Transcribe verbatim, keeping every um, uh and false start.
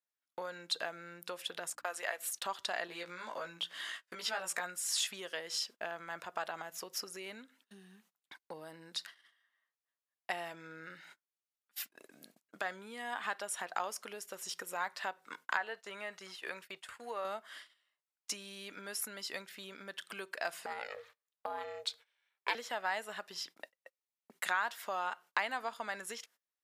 und ähm, durfte das quasi als Tochter erleben. Und für mich war das ganz schwierig, äh, meinen Papa damals so zu sehen. Mhm. Und ähm, f- bei mir hat das halt ausgelöst, dass ich gesagt habe, alle Dinge, die ich irgendwie tue, die müssen mich irgendwie mit Glück erfüllen. Und ehrlicherweise habe ich gerade vor einer Woche meine Sicht